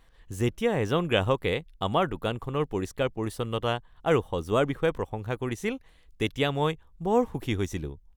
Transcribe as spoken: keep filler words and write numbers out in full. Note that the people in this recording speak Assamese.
যেতিয়া এজন গ্ৰাহকে আমাৰ দোকানখনৰ পৰিষ্কাৰ-পৰিচ্ছন্নতা আৰু সজোৱাৰ বিষয়ে প্ৰশংসা কৰিছিল তেতিয়া মই বৰ সুখী হৈছিলোঁ।